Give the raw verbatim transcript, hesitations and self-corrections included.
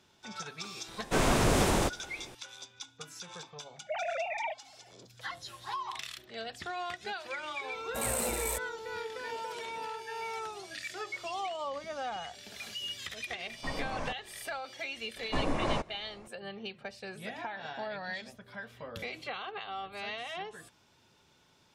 To the beat. That's super cool. That's wrong! Yeah, that's wrong. Go! That's wrong. Go, go, go, go, go, go. It's so cool. Look at that. Okay. Go. That's so crazy. So he like kind of bends and then he pushes yeah, the cart forward. Yeah, he pushes the cart forward. Good job, Elvis.